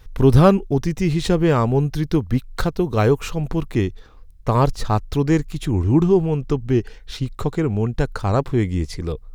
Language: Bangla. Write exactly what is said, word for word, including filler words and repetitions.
প্রধান অতিথি হিসাবে আমন্ত্রিত বিখ্যাত গায়ক সম্পর্কে তাঁর ছাত্রদের কিছু রূঢ় মন্তব্যে শিক্ষকের মনটা খারাপ হয়ে গিয়েছিল।